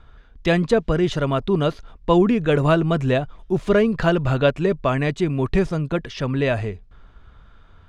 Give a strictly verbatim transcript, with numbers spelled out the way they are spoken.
त्यांच्या परिश्रमातूनच पौड़ी गढ़वाल मधल्या उफरैंखाल भागातले पाण्याचे मोठे संकट शमले आहे.